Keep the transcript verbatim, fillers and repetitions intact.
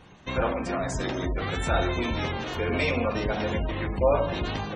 però continuano a essere quelli più apprezzati, quindi per me uno dei cambiamenti più forti